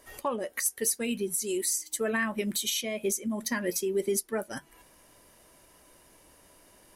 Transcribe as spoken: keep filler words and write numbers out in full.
Pollux persuaded Zeus to allow him to share his immortality with his brother.